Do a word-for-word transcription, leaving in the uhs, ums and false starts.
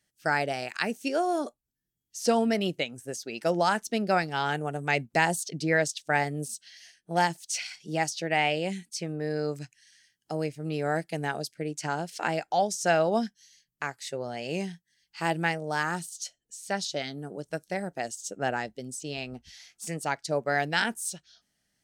Friday. I feel so many things this week. A lot's been going on. One of my best, dearest friends left yesterday to move away from New York, and that was pretty tough. I also actually had my last session with the therapist that I've been seeing since October, and that's